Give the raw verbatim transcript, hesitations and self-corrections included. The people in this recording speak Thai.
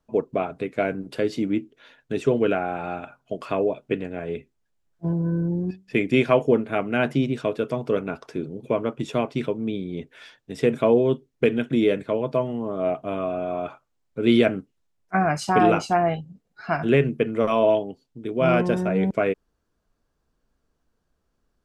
บทบาทในการใช้ชีวิตในช่วงเวลาของเขาอ่ะเป็นยังไงอืมสิ่งที่เขาควรทำหน้าที่ที่เขาจะต้องตระหนักถึงความรับผิดชอบที่เขามีอย่างเช่นเขาเป็นนักเรียนเขาก็ต้องเอ่อเอ่อเรียนอ่าใช่เป็นหลักใช่ค่ะเล่นเป็นรองหรืออืว่าจะใส่ไฟม